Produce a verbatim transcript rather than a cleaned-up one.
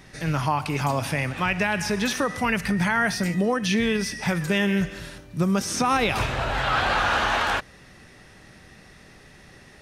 in the Hockey Hall of Fame. My dad said, just for a point of comparison, more Jews have been the Messiah